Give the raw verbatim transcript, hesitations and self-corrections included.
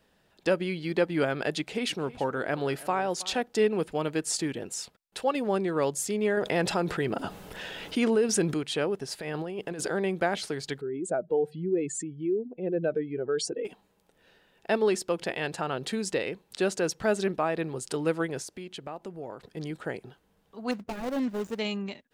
W U W M education reporter Emily Files checked in with one of its students, twenty-one-year-old senior Anton Prima. He lives in Bucha with his family and is earning bachelor's degrees at both U A C U and another university. Emily spoke to Anton on Tuesday, just as President Biden was delivering a speech about the war in Ukraine. With Biden visiting